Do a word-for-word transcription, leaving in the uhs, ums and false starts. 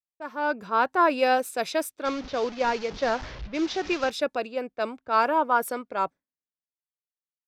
सः घाताय सशस्त्रं चौर्याय च विंशतिवर्षपर्यन्तं कारावासं प्राप्नोत्।